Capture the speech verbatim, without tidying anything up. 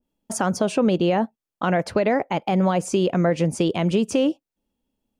us on social media, on our Twitter at N Y C Emergency M G T,